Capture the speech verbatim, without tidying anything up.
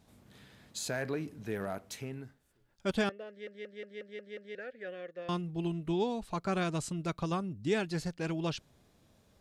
Sadly, there are ten. Öte yandan yeniler yanardağın bulunduğu Fakarya adasında kalan diğer cesetlere ulaşmak